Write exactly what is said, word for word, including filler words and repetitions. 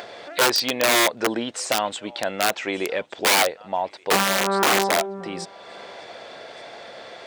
As you know, the lead sounds we cannot really apply multiple notes. These are these